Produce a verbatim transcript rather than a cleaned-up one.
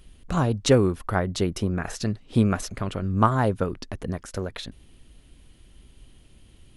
"By Jove," cried J T Maston, "he mustn't count on my vote at the next election."